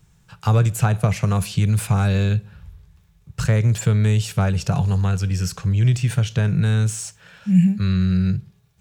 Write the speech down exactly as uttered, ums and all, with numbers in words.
Aber die Zeit war schon auf jeden Fall prägend für mich, weil ich da auch nochmal so dieses Community-Verständnis mhm.